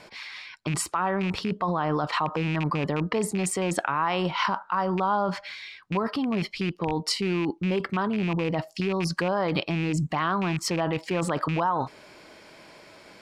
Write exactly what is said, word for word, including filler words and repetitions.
inspiring people. I love helping them grow their businesses. I I love working with people to make money in a way that feels good and is balanced so that it feels like wealth.